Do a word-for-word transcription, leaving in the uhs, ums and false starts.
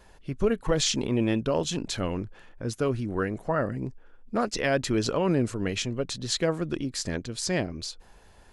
He put a question in an indulgent tone, as though he were inquiring, not to add to his own information, but to discover the extent of Sam's.